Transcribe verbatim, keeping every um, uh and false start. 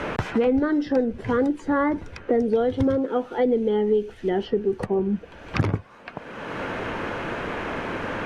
Wenn man schon Pfand zahlt, dann sollte man auch eine Mehrwegflasche bekommen.